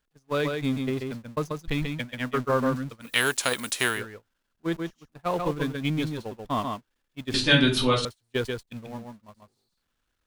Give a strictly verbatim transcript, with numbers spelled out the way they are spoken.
his leg being encased in pleasant pink and amber garments of an airtight material, which, with the help of an ingenious little pump, he distended so as to suggest enormous muscles.